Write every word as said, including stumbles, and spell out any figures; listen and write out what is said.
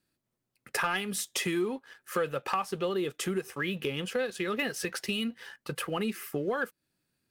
times two for the possibility of two to three games for it. So you're looking at sixteen to twenty-four